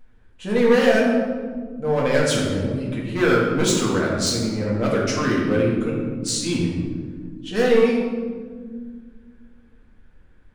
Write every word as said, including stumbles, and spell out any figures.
Jenny Wren! No one answered him. He could hear Mister Wren singing in another tree, but he couldn't see him. Jenny!